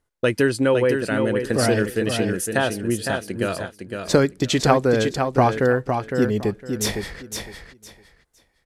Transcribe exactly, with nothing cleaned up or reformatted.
Like, there's no like, way there's that no I'm going to consider right, finishing right, this finishing test. This we just test. have to go. Have to go. So did you tell so the, did you tell the Proctor, Proctor you needed, Proctor, you needed, you needed